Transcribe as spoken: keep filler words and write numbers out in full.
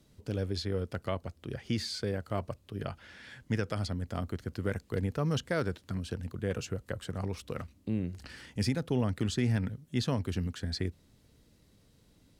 televisioita, kaapattuja hissejä, kaapattuja mitä tahansa, mitä on kytketty verkkoon. Niitä on myös käytetty tämmöisiä niin kuin DDoS-hyökkäyksen alustoina. Mm. Ja siinä tullaan kyllä siihen isoon kysymykseen siitä,